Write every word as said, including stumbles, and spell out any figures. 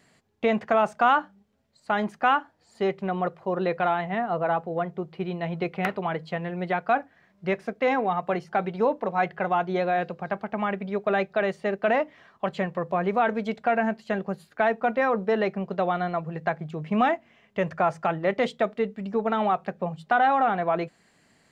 Tenth class का science का set number four लेकर आए हैं। अगर आप वन टू थ्री नहीं देखे हैं तो हमारे चैनल में जाकर देख सकते हैं, वहां पर इसका वीडियो प्रोवाइड करवा दिया गया है। तो फटाफट हमारे वीडियो को लाइक करें, शेयर करें और चैनल पर पहली बार विजिट कर रहे हैं तो चैनल को सब्सक्राइब कर दें और बेल आइकन को दबाना ना भूलें, ताकि जो भी मैं टेंथ क्लास का लेटेस्ट अपडेट वीडियो बनाऊँ आप तक पहुँचता रहे और आने वाली